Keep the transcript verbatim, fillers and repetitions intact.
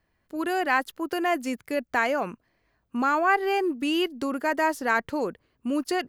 ᱯᱩᱨᱟᱹ ᱨᱟᱡᱽᱯᱩᱛᱟᱱᱟ ᱡᱤᱛᱠᱟᱹᱨ ᱛᱟᱭᱚᱢ, ᱢᱟᱣᱟᱨ ᱨᱮᱱ ᱵᱤᱨ ᱫᱩᱨᱜᱟᱹᱫᱟᱥ ᱨᱟᱴᱷᱳᱨ ᱢᱩᱪᱟᱹᱫ